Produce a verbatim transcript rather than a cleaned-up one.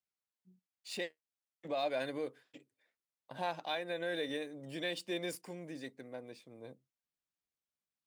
Şey gibi abi, hani bu Hah, aynen öyle. Ge- Güneş, deniz, kum diyecektim ben de şimdi.